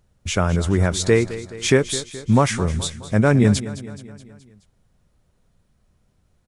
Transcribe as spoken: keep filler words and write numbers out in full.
Shine as we have steak, chips, mushrooms, and onions.